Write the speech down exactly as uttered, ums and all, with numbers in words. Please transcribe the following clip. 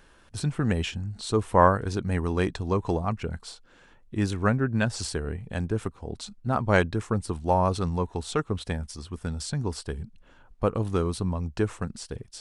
This information, so far as it may relate to local objects, is rendered necessary and difficult not by a difference of laws and local circumstances within a single state, but of those among different states.